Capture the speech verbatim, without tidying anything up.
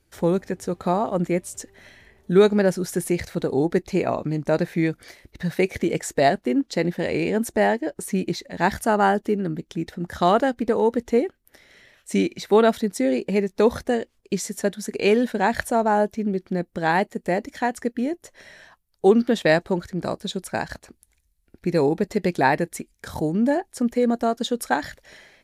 Folge dazu gehabt. Und jetzt schauen wir das aus der Sicht von der O B T an. Wir haben dafür die perfekte Expertin, Jennifer Ehrensberger. Sie ist Rechtsanwältin und Mitglied vom Kader bei der O B T. Sie ist wohnhaft in Zürich, hat eine Tochter, ist seit zweitausendelf Rechtsanwältin mit einem breiten Tätigkeitsgebiet und einem Schwerpunkt im Datenschutzrecht. Bei der O B T begleitet sie Kunden zum Thema Datenschutzrecht.